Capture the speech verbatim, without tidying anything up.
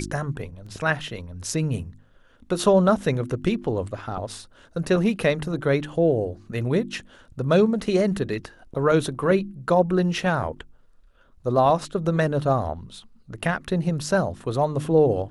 stamping and slashing and singing, but saw nothing of the people of the house until he came to the great hall, in which, the moment he entered it, arose a great goblin shout. The last of the men-at-arms, the captain himself, was on the floor,